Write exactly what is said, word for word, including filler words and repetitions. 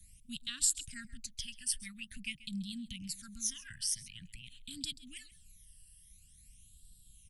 We asked the parrot to take us where we could get Indian things for bazaar, said Anthe, and it will.